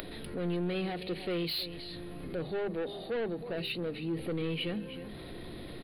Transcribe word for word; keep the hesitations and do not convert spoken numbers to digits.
when you may have to face the horrible, horrible question of euthanasia,